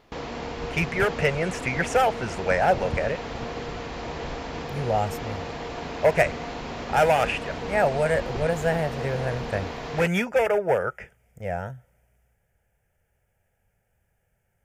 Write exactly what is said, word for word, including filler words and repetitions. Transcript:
Keep your opinions to yourself is the way I look at it. You lost me. Okay, I lost you. Yeah, what what does that have to do with anything? When you go to work... Yeah?